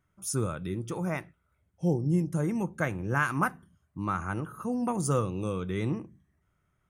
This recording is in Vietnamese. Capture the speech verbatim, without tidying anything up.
sửa đến chỗ hẹn, Hổ nhìn thấy một cảnh lạ mắt mà hắn không bao giờ ngờ đến.